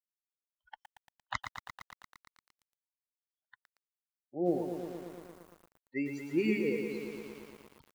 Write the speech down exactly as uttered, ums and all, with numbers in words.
О, ты здесь?